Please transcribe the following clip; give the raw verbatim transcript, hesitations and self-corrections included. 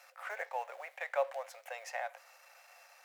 critical that we pick up when some things happen.